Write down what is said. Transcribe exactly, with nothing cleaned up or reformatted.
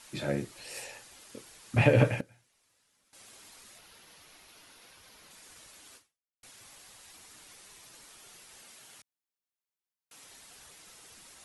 Is hij...